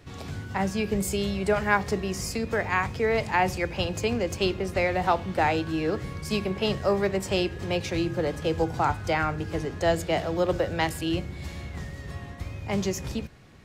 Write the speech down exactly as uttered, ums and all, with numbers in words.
As you can see, you don't have to be super accurate as you're painting. The tape is there to help guide you. So you can paint over the tape. Make sure you put a tablecloth down because it does get a little bit messy. And just keep